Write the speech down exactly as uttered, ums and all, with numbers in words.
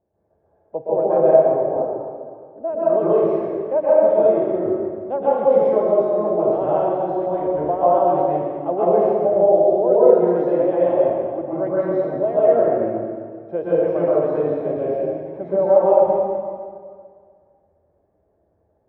Before that happened, we're not really sure. That's actually true. Not really sure what's true and what's not at this point. If there's positive, I wish Paul's four years they had would bring some clarity to Jim Irsay's position, because there are a lot of people